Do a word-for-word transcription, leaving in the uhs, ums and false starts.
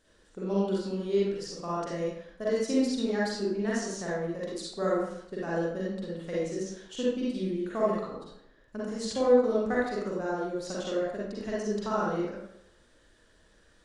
The Mondus Muliebris of our day, that it seems to me absolutely necessary that its growth, development, and phases should be duly chronicled, and the historical and practical value of such a record depends entirely